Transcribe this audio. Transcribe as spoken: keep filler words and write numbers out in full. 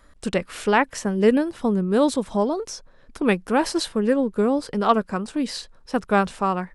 to take flax and linen from the mills of Holland, to make dresses for little girls in other countries, said grandfather.